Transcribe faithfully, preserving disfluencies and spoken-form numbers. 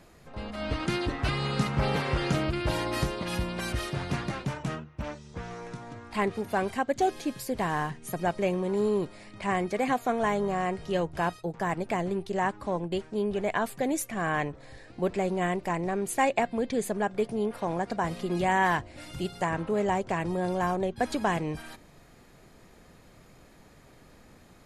ท่านผู้ฟังข้าพเจ้าทิพย์สุดาสำหรับแรงมื้อนี้ท่านจะได้รับฟังรายงานเกี่ยวกับโอกาสในการเล่นกีฬาของเด็กหญิงอยู่ในอัฟกานิสถานบทรายงานการนําใช้แอปมือถือสำหรับเด็กหญิงของรัฐบาลเคนยาติดตามด้วยรายการเมืองลาวในปัจจุบัน